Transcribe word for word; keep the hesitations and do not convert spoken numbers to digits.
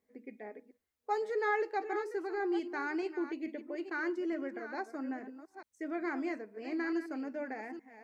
எடுத்துக்கிட்டாரு. கொஞ்ச நாளுக்கு அப்புறம் சிவகாமியை தானே கூட்டிக்கிட்டு போய் காஞ்சியில விடுறதா சொன்னாரு. சிவகாமி அதை வேணான்னு சொன்னதோட